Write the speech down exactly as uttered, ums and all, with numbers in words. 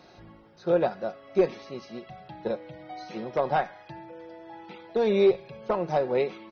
车辆的电子信息的使用状态。对于状态为